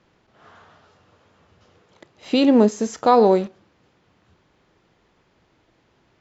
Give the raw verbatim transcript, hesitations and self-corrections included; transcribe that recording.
фильмы с скалой